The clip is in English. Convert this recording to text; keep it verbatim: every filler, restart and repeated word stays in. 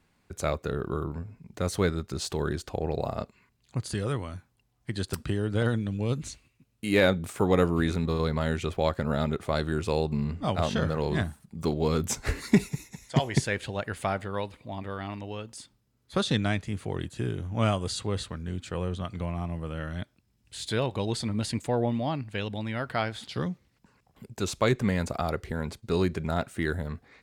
it's out there, or that's the way that the story is told a lot. What's the other way? He just appeared there in the woods? Yeah, for whatever reason, Billy Myers just walking around at five years old and oh, out sure. in the middle yeah. of the woods. It's always safe to let your five-year-old wander around in the woods. Especially in nineteen forty-two. Well, the Swiss were neutral. There was nothing going on over there, right? Still, go listen to Missing four one one, available in the archives. True. Despite the man's odd appearance, Billy did not fear him.